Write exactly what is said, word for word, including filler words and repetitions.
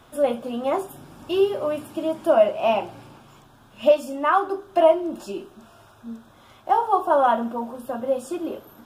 letrinhas. E o escritor é Reginaldo Prandi. Eu vou falar um pouco sobre este livro.